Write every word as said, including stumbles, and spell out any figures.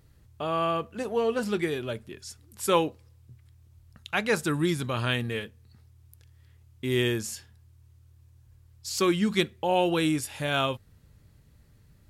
Uh, well, let's look at it like this. So I guess the reason behind that is so you can always have